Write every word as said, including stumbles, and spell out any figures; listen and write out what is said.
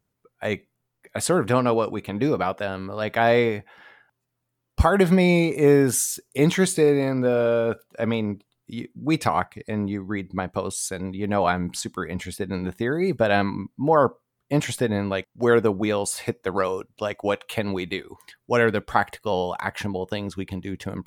I, I sort of don't know what we can do about them. Like I, part of me is interested in the, I mean, you, we talk and you read my posts and, you know, I'm super interested in the theory, but I'm more interested in like where the wheels hit the road. Like, what can we do? What are the practical, actionable things we can do to